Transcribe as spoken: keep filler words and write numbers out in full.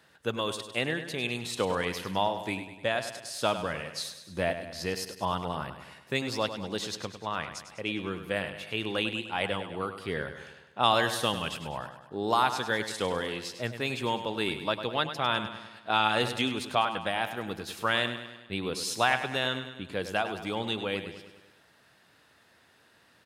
The most entertaining stories from all of the best subreddits that exist online. Things like malicious compliance, petty revenge, hey lady, I don't work here. Oh, there's so much more. Lots of great stories and things you won't believe. Like the one time uh, this dude was caught in a bathroom with his friend, and he was slapping them because that was the only way that